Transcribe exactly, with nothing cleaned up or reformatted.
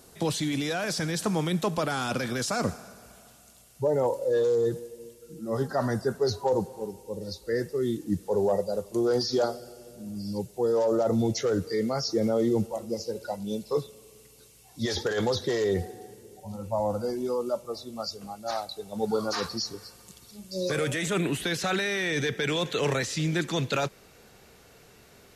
posibilidades en este momento para regresar? Bueno, eh, lógicamente pues por, por, por respeto y, y por guardar prudencia no puedo hablar mucho del tema. Sí han habido un par de acercamientos y esperemos que con el favor de Dios la próxima semana tengamos buenas noticias. Pero Jason, ¿usted sale de Perú o rescinde el contrato